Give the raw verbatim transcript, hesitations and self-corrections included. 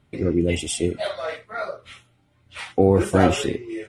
your relationship or friendship.